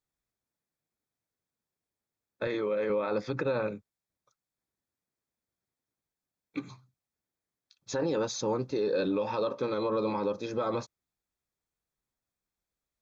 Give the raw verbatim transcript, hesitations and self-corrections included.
ايوه ايوه، على فكره. ثانيه بس، هو انت اللي هو حضرت من المره دي ما حضرتيش بقى مثلا؟